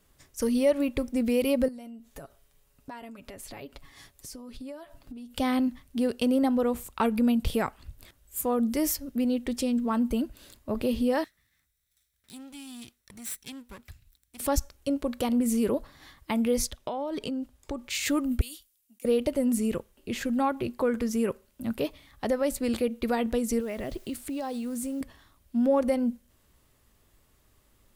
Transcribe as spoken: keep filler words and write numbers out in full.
So here we took the variable length parameters, right? So here we can give any number of argument here. For this we need to change one thing. Okay, here in the this input, the first input can be zero and rest all input should be greater than zero. It should not equal to zero. Okay, otherwise we'll get divided by zero error if we are using more than